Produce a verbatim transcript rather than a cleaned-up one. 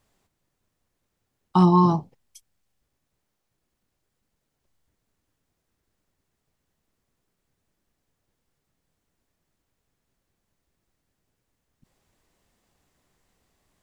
哦，